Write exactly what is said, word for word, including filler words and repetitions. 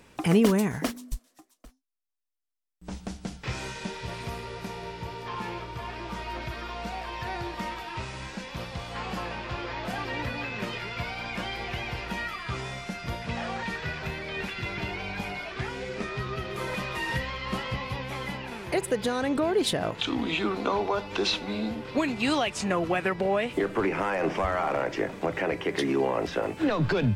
anywhere. It's the John and Gordy Show. Do you know what this means? Wouldn't you like to know, Weather Boy? You're pretty high and far out, aren't you? What kind of kick are you on, son? No good